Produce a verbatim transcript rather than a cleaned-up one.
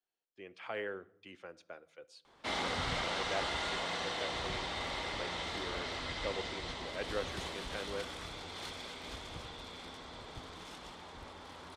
the entire defense benefits. With that, with that team, like fewer double teams from the edge rushers to contend with.